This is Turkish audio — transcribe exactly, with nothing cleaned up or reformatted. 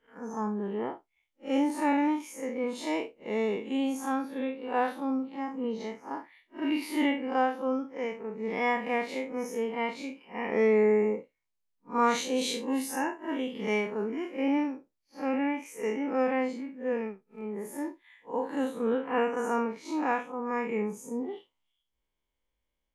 kazandırıyor. Benim söylemek istediğim şey, e, bir insan sürekli garsonluk yapmayacaksa, tabii ki sürekli garsonluk da yapabilir. Eğer gerçek mesleği, gerçek e, maaşlı işi buysa tabii ki de yapabilir. Benim söylemek istediğim, öğrencilik dönemindesin, okuyorsundur, para kazanmak için garsonluğa girmişsindir.